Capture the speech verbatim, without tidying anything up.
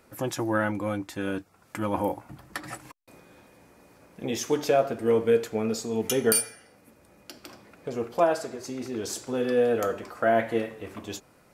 reference of where I'm going to drill a hole. And you switch out the drill bit to one that's a little bigger, because with plastic it's easy to split it or to crack it if you just